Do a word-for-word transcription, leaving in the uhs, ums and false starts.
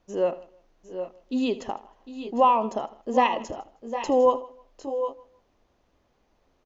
the, the, eat, want, that, to, to,